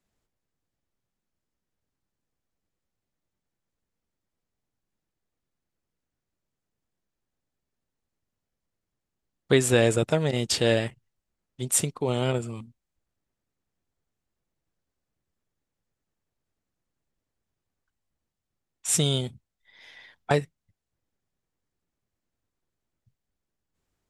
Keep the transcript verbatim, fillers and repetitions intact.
Pois é, exatamente, é vinte e cinco anos, mano. Sim, mas